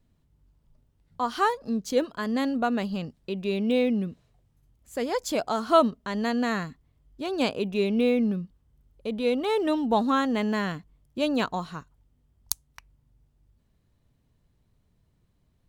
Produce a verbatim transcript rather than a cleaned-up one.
Ɔha nkyɛm anan bamahen aduonu enum. Sɛ yɛkyɛ ɔha mu anan a, yenya aduonu enum. Aduonu enum bɔ ho anan a, yenya ɔha.